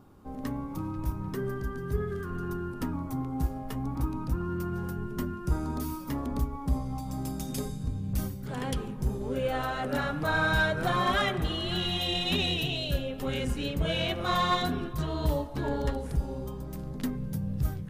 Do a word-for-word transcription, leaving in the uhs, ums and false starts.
Karibu ya Ramadhani, mwezi mwema mtukufu.